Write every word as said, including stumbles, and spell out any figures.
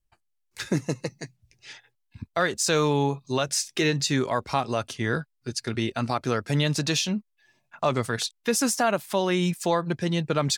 All right, so let's get into our potluck here. It's going to be Unpopular Opinions edition. I'll go first. This is not a fully formed opinion, but I'm just